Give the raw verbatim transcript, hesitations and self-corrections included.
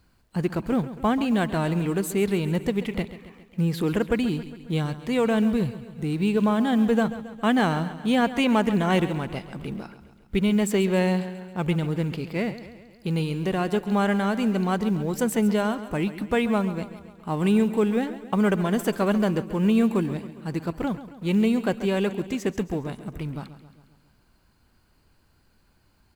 அதுக்கப்புறம் பாண்டிய நாட்டு ஆளுங்களோட சேர்ற எண்ணத்தை விட்டுட்டேன். நீ சொல்றபடி என் அத்தையோட அன்பு தெய்வீகமான அன்புதான். ஆனா என் அத்தைய மாதிரி நான் இருக்க மாட்டேன் அப்படின்பா. பின்ன என்ன செய்வ அப்படின்னு அமுதன் கேட்க, என்னை எந்த ராஜகுமாரனாவது இந்த மாதிரி மோசம் செஞ்சா பழிக்கு பழி வாங்குவேன். அவனையும் கொல்வேன், அவனோட மனசை கவர்ந்த அந்த பொண்ணையும் கொல்வேன். அதுக்கப்புறம் என்னையும் கத்தியால குத்தி செத்து போவேன் அப்படின்பா.